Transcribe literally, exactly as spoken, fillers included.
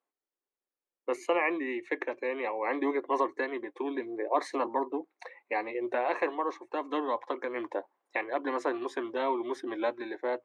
بس أنا عندي فكرة تاني أو عندي وجهة نظر تاني بتقول إن أرسنال برضو، يعني أنت آخر مرة شفتها في دوري الأبطال كان إمتى؟ يعني قبل مثلا الموسم ده والموسم اللي قبل اللي فات،